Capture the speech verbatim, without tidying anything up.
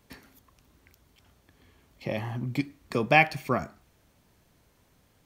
Okay, go back to front.